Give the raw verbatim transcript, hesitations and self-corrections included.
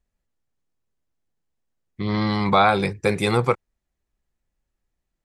Mm, vale, te entiendo.